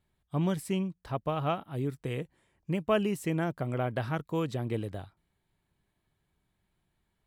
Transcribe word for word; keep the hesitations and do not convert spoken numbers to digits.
ᱚᱢᱚᱨ ᱥᱤᱝ ᱛᱷᱟᱯᱟ ᱟᱜ ᱟᱹᱭᱩᱨᱛᱮ ᱱᱮᱯᱟᱞᱤ ᱥᱮᱱᱟ ᱠᱟᱝᱲᱟ ᱰᱟᱦᱟᱨ ᱠᱚ ᱡᱟᱸᱜᱮ ᱞᱮᱫᱟ ᱾